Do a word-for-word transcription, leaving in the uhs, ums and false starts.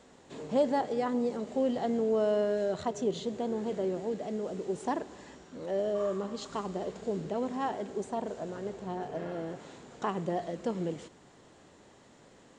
هذا يعني نقول أنه خطير جدا، وهذا يعود أنه الأسر ما فيش قاعدة تقوم بدورها، الأسر معناتها قاعدة تهمل